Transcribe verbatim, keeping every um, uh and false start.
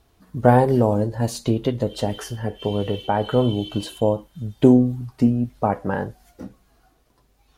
Brian Loren has stated that Jackson had provided background vocals for "Do the Bartman".